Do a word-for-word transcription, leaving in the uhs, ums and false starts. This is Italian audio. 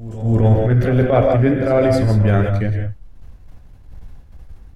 scuro, mentre le parti ventrali sono bianche.